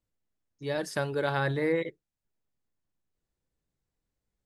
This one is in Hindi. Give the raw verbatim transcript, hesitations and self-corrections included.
यार संग्रहालय।